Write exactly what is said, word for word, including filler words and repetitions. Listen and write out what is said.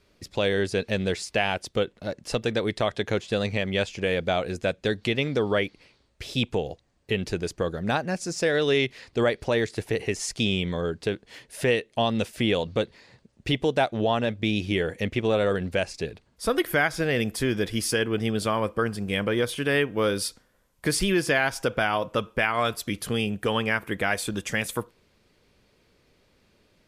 these players and, and their stats, but uh, something that we talked to Coach Dillingham yesterday about is that they're getting the right people into this program, not necessarily the right players to fit his scheme or to fit on the field, but people that want to be here and people that are invested. Something fascinating, too, that he said when he was on with Burns and Gambo yesterday was, because he was asked about the balance between going after guys through the transfer